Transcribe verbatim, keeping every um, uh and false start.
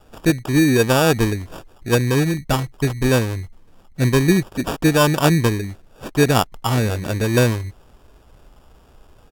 degree of our belief, the moment back is blown, and belief that stood on unbelief, stood up iron and alone.